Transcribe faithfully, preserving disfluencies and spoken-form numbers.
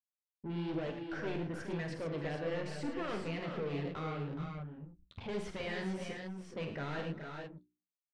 we like created the Ski Mask Girl together super organically. Um, his fans, thank God,